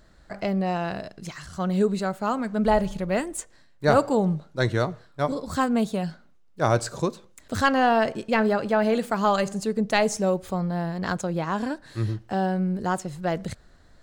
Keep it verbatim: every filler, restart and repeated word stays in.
En uh, ja, gewoon een heel bizar verhaal, maar ik ben blij dat je er bent. Ja, welkom. Dankjewel. Ja. Hoe, hoe gaat het met je? Ja, hartstikke goed. We gaan, uh, ja, jou, jouw hele verhaal heeft natuurlijk een tijdsloop van uh, een aantal jaren. Mm-hmm. Um, laten we even bij het begin.